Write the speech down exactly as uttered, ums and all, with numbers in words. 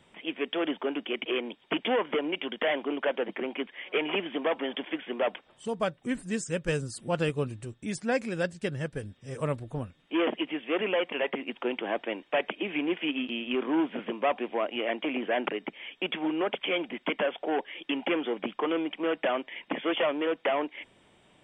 if you're told he's going to get any. The two of them need to retire and go and look after the grandkids and leave Zimbabweans to fix Zimbabwe. So, but if this happens, what are you going to do? It's likely that it can happen, uh, Honorable Khumalo. Yes, it is very likely that it's going to happen. But even if he, he, he rules Zimbabwe for, until he's one hundred, it will not change the status quo in terms of the economic meltdown, the social meltdown,